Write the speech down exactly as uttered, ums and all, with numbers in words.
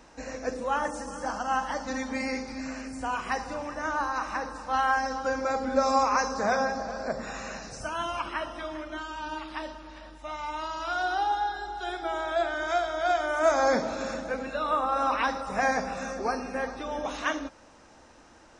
تواس الزهراء أدري بيك صاحت وناحت فاطمة بلوعتها صاحت وناحت فاطمة بلوعتها ونت وحن